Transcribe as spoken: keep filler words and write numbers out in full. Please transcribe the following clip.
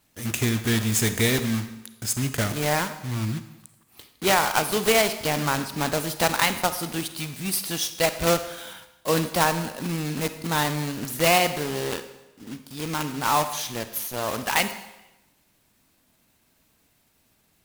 In Kill Bill, diese gelben Sneaker. Ja. Mhm. Ja, also so wäre ich gern manchmal, dass ich dann einfach so durch die Wüste steppe und dann m, mit meinem Säbel jemanden aufschlitze und ein